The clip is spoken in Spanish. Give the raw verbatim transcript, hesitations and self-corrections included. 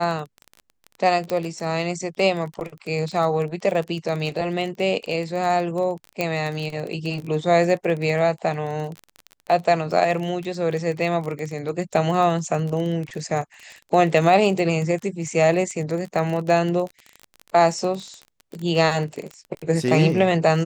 tan actualizada en ese tema, porque, o sea, vuelvo y te repito, a mí realmente eso es algo que me da miedo y que incluso a veces prefiero hasta no, hasta no saber mucho sobre ese tema porque siento que estamos avanzando mucho, o sea, con el tema de las inteligencias artificiales siento que estamos dando pasos gigantes, porque se están Sí, implementando